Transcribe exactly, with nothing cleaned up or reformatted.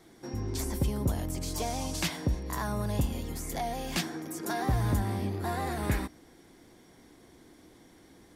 Just a few words exchanged, I wanna hear you say it's mine, mine.